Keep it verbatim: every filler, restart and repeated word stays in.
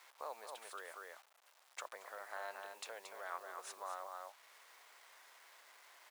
Well, Mister Oh, Mister Freer, Freer, dropping her hand and turning round with a smile.